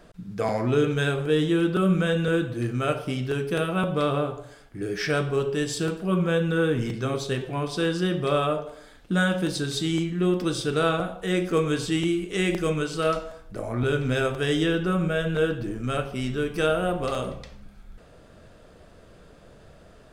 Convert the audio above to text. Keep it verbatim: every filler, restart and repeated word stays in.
Dans le merveilleux domaine du marquis de Carabas, le chat botté se promène, il danse et prend ses ébats. L'un fait ceci, l'autre cela, et comme ci, et comme ça, dans le merveilleux domaine du marquis de Carabas.